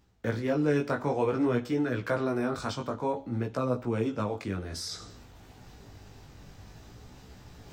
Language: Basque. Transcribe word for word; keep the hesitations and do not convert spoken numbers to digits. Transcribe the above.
Herrialdeetako gobernuekin elkarlanean jasotako metadatuei dagokionez.